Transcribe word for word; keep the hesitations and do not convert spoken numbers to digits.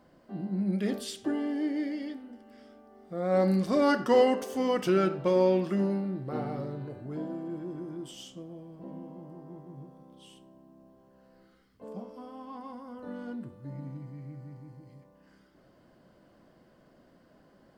It's spring, and the goat-footed balloon man whistles. Far and wee,